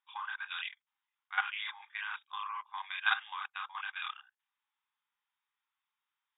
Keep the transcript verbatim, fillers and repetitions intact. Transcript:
خانه بداریم. بقیه ممکن است آن را کاملا مؤدبانه بدانند.